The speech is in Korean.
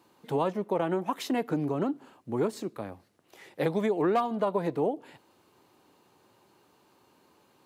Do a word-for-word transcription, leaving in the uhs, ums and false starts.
도와줄 거라는 확신의 근거는 뭐였을까요? 애굽이 올라온다고 해도